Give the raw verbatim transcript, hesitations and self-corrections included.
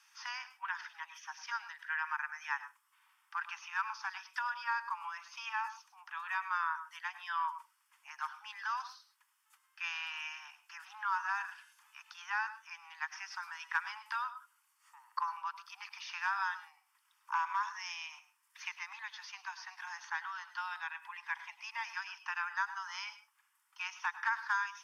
una finalización del programa Remediar. Porque si vamos a la historia, como decías, un programa del año eh, dos mil dos que, que vino a dar equidad en el acceso al medicamento con botiquines que llegaban a más de siete mil ochocientos centros de salud en toda la República Argentina, y hoy estar hablando de que esa caja,